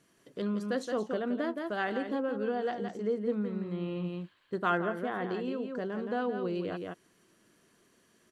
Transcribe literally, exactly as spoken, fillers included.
المستشفى والكلام ده، فعيلتها بقى بيقولوا لها لا انت لازم ان تتعرفي عليه والكلام ده، و